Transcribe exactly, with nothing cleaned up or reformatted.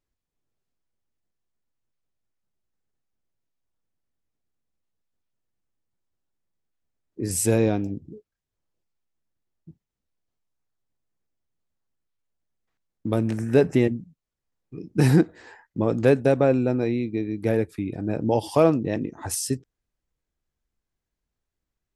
ازاي يعني؟ ما ده ده يعني ما هو ده ده بقى اللي انا ايه جاي لك فيه. انا مؤخرا يعني حسيت